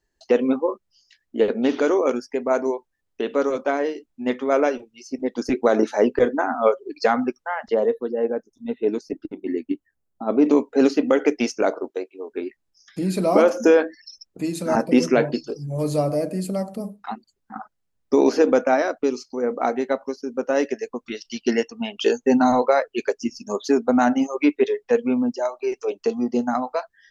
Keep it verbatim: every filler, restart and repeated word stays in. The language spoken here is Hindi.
पिक्चर में हो या में करो, और उसके बाद वो पेपर होता है नेट वाला, यूजीसी नेट, उसे क्वालिफाई करना और एग्जाम लिखना, जेआरएफ हो जाएगा तो तुम्हें फेलोशिप भी मिलेगी। अभी तो फेलोशिप बढ़ के तीस लाख रुपए की हो गई है। तीस लाख? बस। तीस हाँ, लाख तो तीस फिर लाख बहुत की तो बहुत ज्यादा है, तीस लाख तो। हाँ, हाँ। तो उसे बताया, फिर उसको अब आगे का प्रोसेस बताया कि देखो पीएचडी के लिए तुम्हें एंट्रेंस देना होगा, एक अच्छी सिनॉप्सिस बनानी होगी, फिर इंटरव्यू में जाओगे तो इंटरव्यू देना होगा,